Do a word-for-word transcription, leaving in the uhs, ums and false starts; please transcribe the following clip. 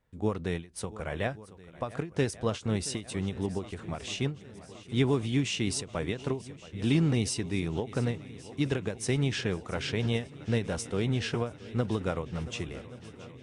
Гордое лицо короля, покрытое сплошной сетью неглубоких морщин, его вьющиеся по ветру, длинные седые локоны и драгоценнейшее украшение наидостойнейшего на благородном челе.